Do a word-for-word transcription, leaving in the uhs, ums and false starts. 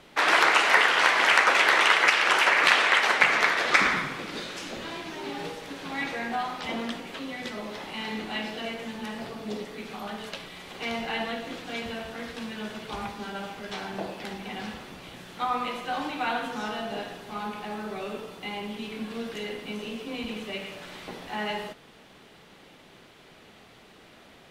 Um, it's the only violin sonata that Franck ever wrote, and he composed it in eighteen eighty-six as